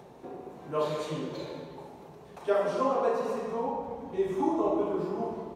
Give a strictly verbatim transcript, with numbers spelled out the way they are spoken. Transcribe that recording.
leur utile. Car Jean a baptisé d'eau, et vous, dans peu de jours,